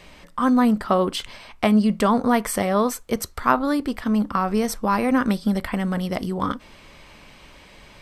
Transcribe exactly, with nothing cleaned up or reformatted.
online coach and you don't like sales, it's probably becoming obvious why you're not making the kind of money that you want.